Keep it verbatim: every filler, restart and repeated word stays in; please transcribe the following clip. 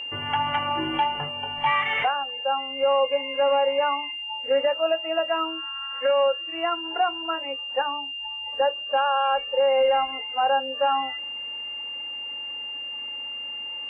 कांतं योगीन्द्रवर्यं द्विजकुलतिलकं श्रोत्रियं ब्रह्मनिष्ठं दत्तात्रेयं स्मरन्तं